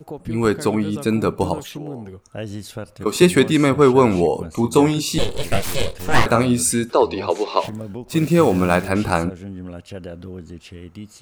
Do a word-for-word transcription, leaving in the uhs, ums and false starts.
因为中医真的不好说。有些学弟妹会问我，读中医系当医师到底好不好？今天我们来谈谈。